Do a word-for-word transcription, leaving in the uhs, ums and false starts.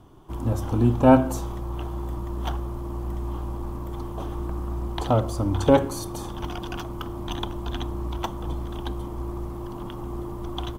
Let's delete that. Type some text.